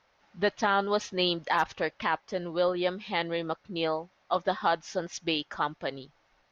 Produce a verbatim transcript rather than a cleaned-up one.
The town was named after Captain William Henry McNeill of the Hudson's Bay Company.